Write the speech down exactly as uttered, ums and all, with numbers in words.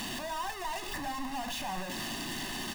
We all like long hot showers.